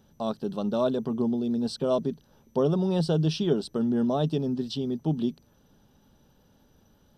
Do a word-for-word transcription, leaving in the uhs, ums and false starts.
Aktet vandale për grumbullimin e skrapit, por edhe mungesa e dëshirës për mirëmbajtjen e ndriçimit publik